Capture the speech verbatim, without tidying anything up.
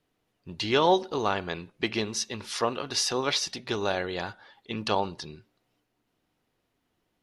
The old alignment begins in front of the Silver City Galleria in Taunton.